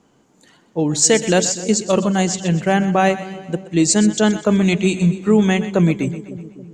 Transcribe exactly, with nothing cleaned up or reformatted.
Old Settlers is organized and run by the Pleasanton Community Improvement Committee.